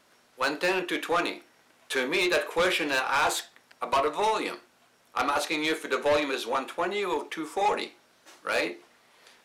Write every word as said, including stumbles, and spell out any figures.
one ten to twenty. To me, that question I ask about a volume. I'm asking you if the volume is one twenty or two forty, right?